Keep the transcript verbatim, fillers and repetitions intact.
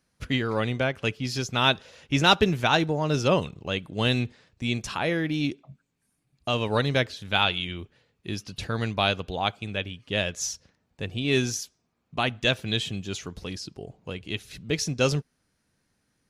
for your running back. Like he's just not, he's not been valuable on his own. Like when the entirety of a running back's value is determined by the blocking that he gets, then he is by definition just replaceable. Like if Mixon doesn't